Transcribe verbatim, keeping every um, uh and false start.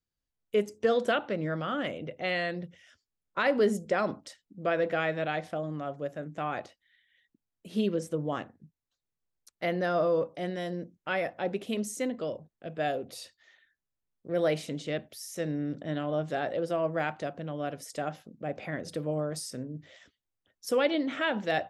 it's built up in your mind. And I was dumped by the guy that I fell in love with and thought he was the one. And though, and then I, I became cynical about relationships and, and all of that. It was all wrapped up in a lot of stuff, my parents' divorce. And so I didn't have that